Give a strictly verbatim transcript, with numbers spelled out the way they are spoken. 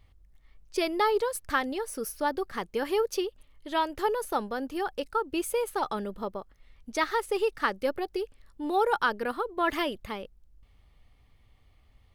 ଚେନ୍ନାଇର ସ୍ଥାନୀୟ ସୁସ୍ୱାଦୁ ଖାଦ୍ୟ ହେଉଛି ରନ୍ଧନ ସମ୍ବନ୍ଧୀୟ ଏକ ବିଶେଷ ଅନୁଭବ, ଯାହା ସେହି ଖାଦ୍ୟ ପ୍ରତି ମୋର ଆଗ୍ରହ ବଢ଼ାଇଥାଏ।